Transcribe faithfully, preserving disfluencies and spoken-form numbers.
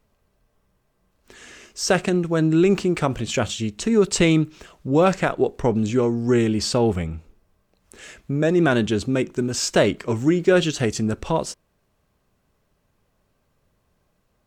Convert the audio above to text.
Second, when linking company strategy to your team, work out what problems you are really solving. Many managers make the mistake of regurgitating the parts